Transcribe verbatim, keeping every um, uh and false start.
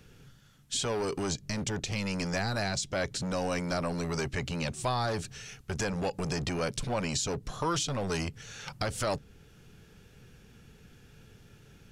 So it was entertaining in that aspect, knowing not only were they picking at five, but then what would they do at twenty. So personally, I felt